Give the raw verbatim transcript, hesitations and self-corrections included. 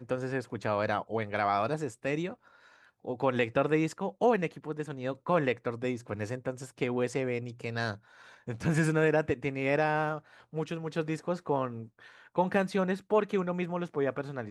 Entonces he escuchado era o en grabadoras estéreo o con lector de disco o en equipos de sonido con lector de disco. En ese entonces que U S B ni que nada. Entonces uno era, te- tenía era muchos, muchos discos con, con canciones porque uno mismo los podía personalizar.